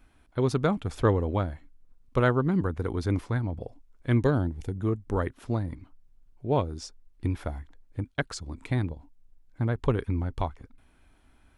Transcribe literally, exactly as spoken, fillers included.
I was about to throw it away, but I remembered that it was inflammable and burned with a good bright flame, was, in fact, an excellent candle, and I put it in my pocket.